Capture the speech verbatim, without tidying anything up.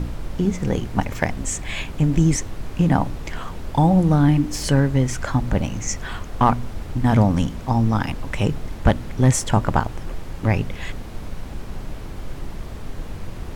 easily, my friends. And these, you know, online service companies are not only online, okay, but let's talk about them, right?